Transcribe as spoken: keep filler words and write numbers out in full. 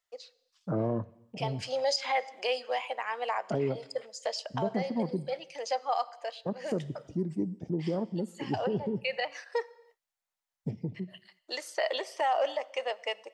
اه كان في مشهد جاي واحد عامل عبد الحليم أيوة. في المستشفى اه ده بالنسبه لي كان شبهه اكتر اكتر كتير جدا وبيعرف يمثل. هقول لك كده لسه لسه هقول لك كده بجد